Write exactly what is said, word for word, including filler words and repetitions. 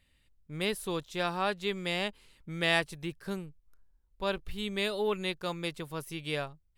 में सोचेआ हा जे में मैच दिक्खङ पर फ्ही में होरनें कम्में च फसी गेआ।